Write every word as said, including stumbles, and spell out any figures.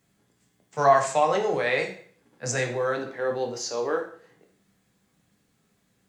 For our falling away, as they were in the parable of the sower,